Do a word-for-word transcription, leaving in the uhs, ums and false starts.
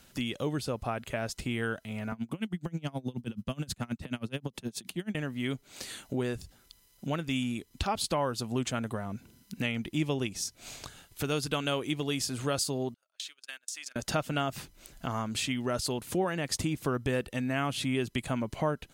the Oversell podcast here, and I'm going to be bringing y'all a little bit of bonus content. I was able to secure an interview with one of the top stars of Lucha Underground named Ivelisse. For those that don't know, Ivelisse has wrestled. She was in a season of Tough Enough. Um, she wrestled for N X T for a bit, and now she has become a part